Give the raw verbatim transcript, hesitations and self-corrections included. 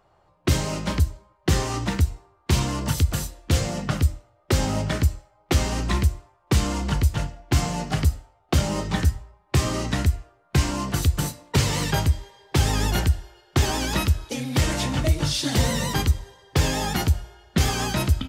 Imagination.